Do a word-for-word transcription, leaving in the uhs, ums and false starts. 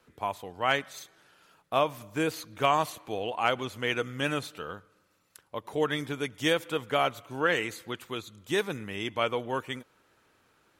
The apostle writes, "Of this gospel I was made a minister according to the gift of God's grace, which was given me by the working